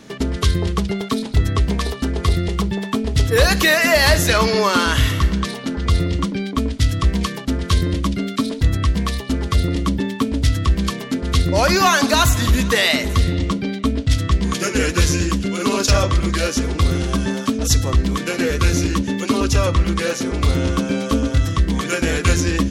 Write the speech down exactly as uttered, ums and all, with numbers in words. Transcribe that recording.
Eke eze nwa Oil and Gas Limited Udene edezi weno cha bulu gese nwa Asipam udene edezi weno cha bulu gese nwa Udene edezi